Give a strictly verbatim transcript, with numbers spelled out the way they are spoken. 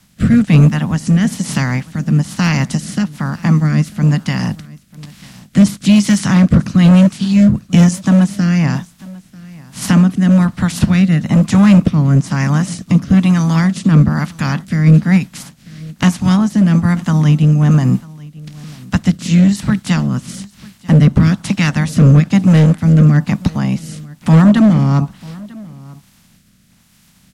proving that it was necessary for the Messiah to suffer and rise from the dead. This Jesus I am proclaiming to you is the Messiah. Some of them were persuaded and joined Paul and Silas, including a large number of God-fearing Greeks, as well as a number of the leading women. But the Jews were jealous, and they brought together some wicked men from the marketplace, formed a mob,